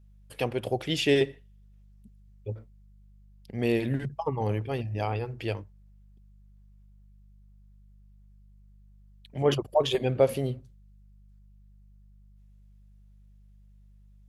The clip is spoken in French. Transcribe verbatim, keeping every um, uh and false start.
truc un peu trop cliché. Mais Lupin, non, Lupin, il n'y a rien de pire. Moi, je crois que j'ai même pas fini.